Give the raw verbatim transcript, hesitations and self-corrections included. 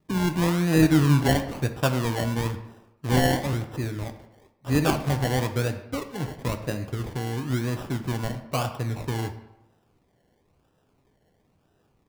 Even ladies and gents, the cover of Wonder, raw or serial. Do not have a lot of good spot center for relationship to not back in the show.